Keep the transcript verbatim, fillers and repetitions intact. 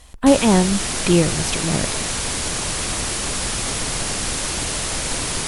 I am, dear Mister Merrick.